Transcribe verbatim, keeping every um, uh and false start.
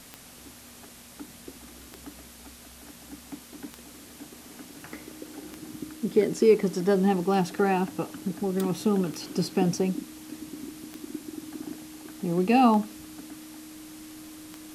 You can't see it because it doesn't have a glass carafe, but we're going to assume it's dispensing. Here we go.